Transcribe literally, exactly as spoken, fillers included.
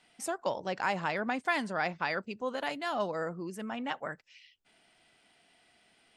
circle. Like I hire my friends or I hire people that I know or who's in my network.